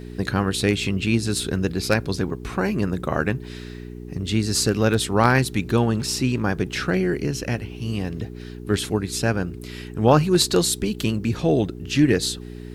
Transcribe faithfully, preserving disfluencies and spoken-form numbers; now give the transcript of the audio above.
In the conversation, Jesus and the disciples, they were praying in the garden, and Jesus said, "Let us rise, be going, see, my betrayer is at hand." Verse forty-seven, and while he was still speaking, behold, Judas,